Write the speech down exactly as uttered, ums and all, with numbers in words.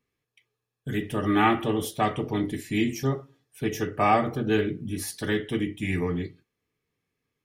Ritornato allo Stato Pontificio, fece parte del distretto di Tivoli.